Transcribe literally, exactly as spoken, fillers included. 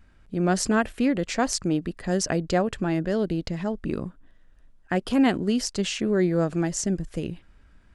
You must not fear to trust me because I doubt my ability to help you. I can at least assure you of my sympathy.